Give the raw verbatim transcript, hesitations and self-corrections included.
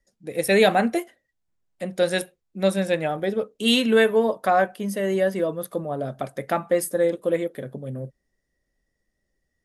de ese diamante. Entonces nos enseñaban béisbol y luego cada quince días íbamos como a la parte campestre del colegio, que era como en